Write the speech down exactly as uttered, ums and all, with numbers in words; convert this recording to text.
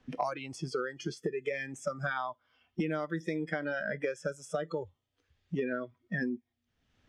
audiences are interested again somehow. You know, everything kind of, I guess, has a cycle, you know, and